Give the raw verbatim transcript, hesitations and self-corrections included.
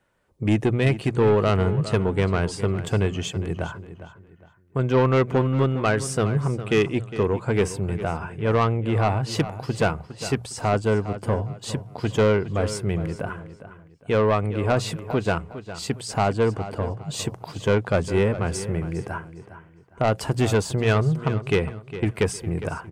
믿음의 기도라는 제목의 말씀 전해주십니다. 먼저 오늘 본문 말씀 함께 읽도록 하겠습니다. 열왕기하 십구 장 십사 절부터 십구 절 말씀입니다. 열왕기하 십구 장 십사 절부터 십구 절까지의 말씀입니다. 다 찾으셨으면 함께 읽겠습니다.